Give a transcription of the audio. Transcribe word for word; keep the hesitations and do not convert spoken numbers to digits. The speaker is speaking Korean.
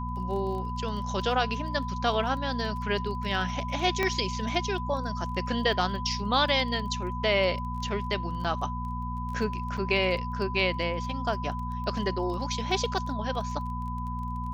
뭐 좀 거절하기 힘든 부탁을 하면은 그래도 그냥 해, 해줄 수 있으면 해줄 거는 같아. 근데 나는 주말에는 절대 절대 못 나가. 그게 그게 그게 내 생각이야. 야 근데 너 혹시 회식 같은 거 해봤어?